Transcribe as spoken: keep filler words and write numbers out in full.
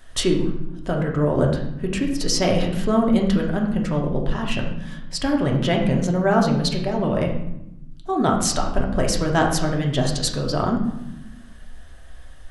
Two, thundered Roland, who, truth to say, had flown into an uncontrollable passion, startling Jenkins and arousing Mister Galloway. I'll not stop in a place where that sort of injustice goes on.